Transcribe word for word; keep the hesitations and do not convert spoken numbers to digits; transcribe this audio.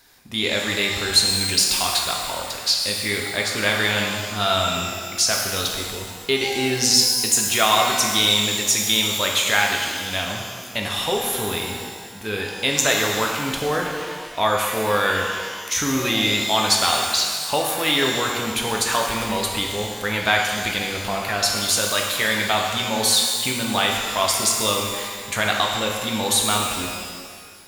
the everyday person who just talks about politics. If you exclude everyone um, except for those people, it is, it's a job, it's a game, it's a game of like strategy, you know? And hopefully the ends that you're working toward are for truly honest values. Hopefully you're working towards helping the most people. Bring it back to the beginning of the podcast when you said like caring about the most human life across this globe and trying to uplift the most amount of people.